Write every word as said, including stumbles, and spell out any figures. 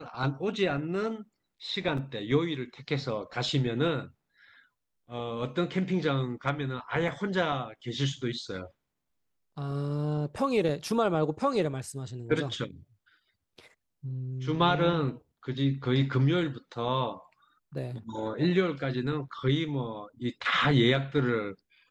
안, 오지 않는 시간대, 요일을 택해서 가시면은, 어, 어떤 캠핑장 가면은 아예 혼자 계실 수도 있어요. 아, 평일에, 주말 말고 평일에 말씀하시는 거죠? 그렇죠. 음, 주말은 그지, 거의 금요일부터 네. 뭐 일요일까지는 거의 뭐 이 다 예약들을